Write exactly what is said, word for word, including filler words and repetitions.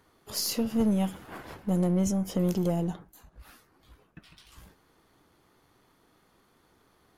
Pour survenir dans la maison familiale.